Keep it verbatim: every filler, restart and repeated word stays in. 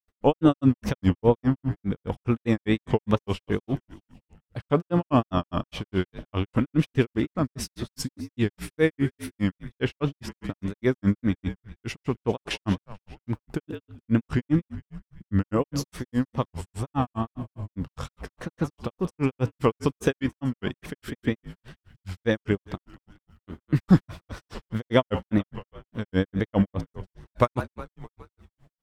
עוד נתחיל דיבורים ואוכלים ויקור בצור שהוא. אחד הדברים הראשונים שתראה באיסלאם זה סוסים יפהפים, יש עוד באיסלאם, זה גזע אינדיאני, יש עוד תורה שם, הם יותר נמוכים, מאוד זופים, פרווה, חקה כזאת, אתה רוצה לעשות צבע איתם ויפהפים, והם פריעו אותם. וגם בפנים, בכמויות.